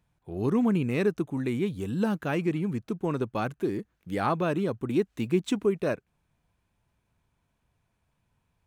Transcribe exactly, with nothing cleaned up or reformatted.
ஒரு மணி நேரத்துக்குள்ளேயே எல்லா காய்கறியும் வித்துப்போனத பார்த்து வியாபாரி அப்படியே திகைச்சு போயிட்டார்.